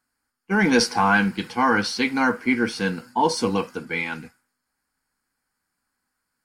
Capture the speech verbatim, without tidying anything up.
During this time, guitarist Signar Petersen also left the band.